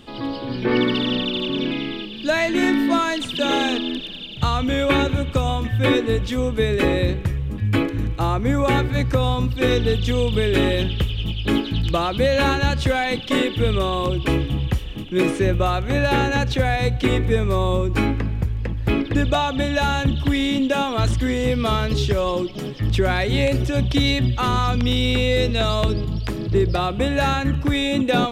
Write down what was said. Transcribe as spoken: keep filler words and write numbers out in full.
Lady Feinstein, and me want to come for the Jubilee. And me want to come for the Jubilee. Babylon I try keep him out. Me say Babylon I try keep him out. The Babylon queen down a scream and shout, trying to keep Amin out. The Babylon queen down